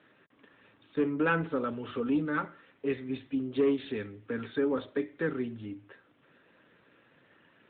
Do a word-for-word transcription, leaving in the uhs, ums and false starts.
Semblants a la mussolina, es distingeixen pel seu aspecte rígid.